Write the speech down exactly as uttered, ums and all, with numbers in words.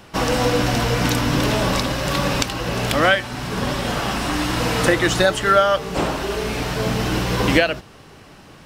All right, take your step screw out. You gotta